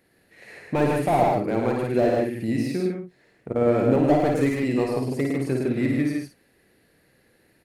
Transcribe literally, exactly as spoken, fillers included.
Mas, de fato, é uma atividade difícil, uh, não dá para dizer que nós somos cem por cento livres,